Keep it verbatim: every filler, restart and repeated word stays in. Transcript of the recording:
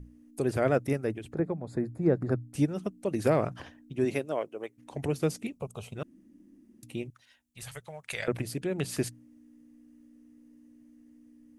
actualizaba la tienda y yo esperé como seis días y esa tienda no se actualizaba. Y yo dije, no, yo me compro esta skin porque si no, skin. Y eso fue como que al principio de mis